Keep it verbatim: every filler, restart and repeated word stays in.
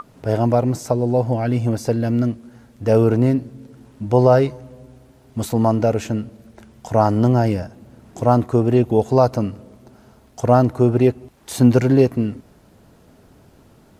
Пайғамбарымыз саллаллаху алейхи ва салламның дәуірінен бұлай мұсылмандар үшін Құранның айы, Құран көбірек оқылатын, Құран көбірек түсіндірілетін,